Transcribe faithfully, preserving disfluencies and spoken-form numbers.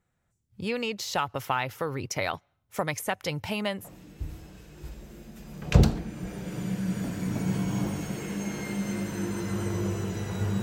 you need Shopify for retail. From accepting payments